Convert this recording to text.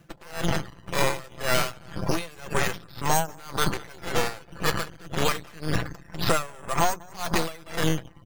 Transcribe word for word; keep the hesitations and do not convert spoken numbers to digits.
and uh, we ended up with a small number because of the different situations. So the hog population